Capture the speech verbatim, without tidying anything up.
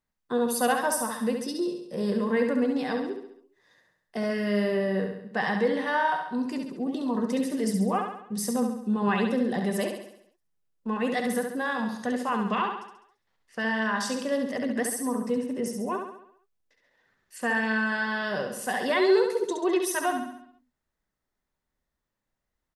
انا بصراحة صاحبتي آه، القريبة مني قوي، أه بقابلها ممكن تقولي مرتين في الاسبوع بسبب مواعيد الاجازات. مواعيد اجازاتنا مختلفة عن بعض، فعشان كده نتقابل بس مرتين في الاسبوع. ف... ف يعني ممكن تقولي بسبب.